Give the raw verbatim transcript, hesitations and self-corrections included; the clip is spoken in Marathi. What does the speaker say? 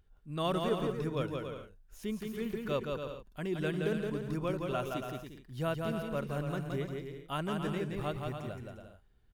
नॉर्वे बुद्धिबळ, सिंकफिल्ड कप आणि लंडन बुद्धिबळ क्लासिक ह्या तीन स्पर्धांमध्ये आनंदने भाग घेतला.